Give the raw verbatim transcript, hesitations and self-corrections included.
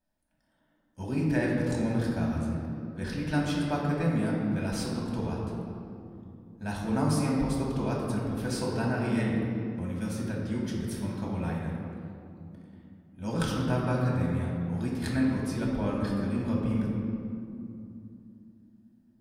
אורי התאהב בתחום המחקר הזה, והחליט להמשיך באקדמיה ולעשות דוקטורט. לאחרונה הוא סיים פוסט-דוקטורט אצל פרופסור דן אריאלי, באוניברסיטת דיוק שבצפון קרוליינה. לאורך שנותיו באקדמיה, אורי תכנן להוציא לפועל מחקרים רבים